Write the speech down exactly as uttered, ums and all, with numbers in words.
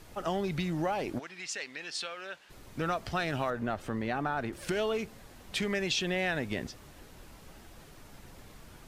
Not only be right. What did he say? Minnesota? They're not playing hard enough for me. I'm out of here. Philly? Too many shenanigans.